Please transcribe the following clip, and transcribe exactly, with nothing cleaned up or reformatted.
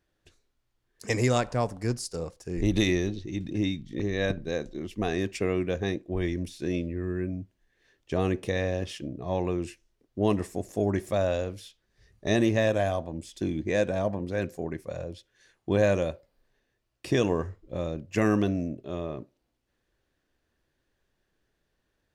And he liked all the good stuff too. He did. He he, he had that. It was my intro to Hank Williams Senior and Johnny Cash and all those wonderful forty-fives. And he had albums too. He had albums and forty-fives. We had a killer uh, German uh,